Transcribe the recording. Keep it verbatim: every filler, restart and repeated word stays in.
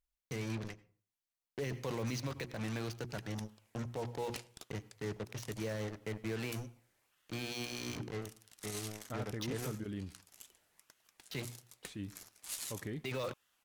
increíble. Eh, por lo mismo que también me gusta también un poco este, lo que sería el, el violín y este, ah, ¿te gusta el violín? Sí. Sí, ok. Digo,